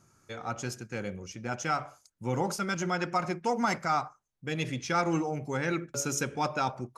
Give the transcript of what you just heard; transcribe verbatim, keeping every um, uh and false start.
aceste terenuri. Și de aceea vă rog să mergem mai departe, tocmai ca beneficiarul OncoHelp să se poată apuca